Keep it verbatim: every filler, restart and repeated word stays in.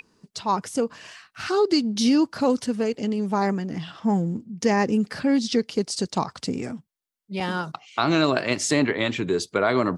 talk. So how did you cultivate an environment at home that encouraged your kids to talk to you? Yeah. I'm going to let Sandra answer this, but I want to